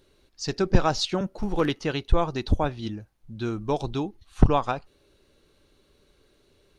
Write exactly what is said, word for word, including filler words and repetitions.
Cette opération couvre les territoires des trois villes de Bordeaux, Floirac